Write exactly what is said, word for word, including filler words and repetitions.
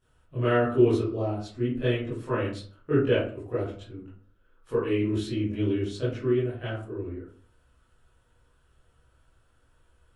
America was at last repaying to France her debt of gratitude for aid received nearly a century and a half earlier.